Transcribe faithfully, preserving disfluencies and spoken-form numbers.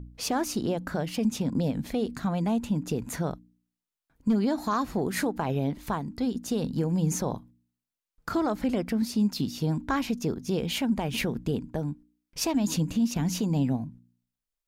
小企业可申请免费 COVID 十九 检测。纽约华府数百人反对建游民所。科洛菲勒中心举行八十九届圣诞树点灯。下面请听详细内容。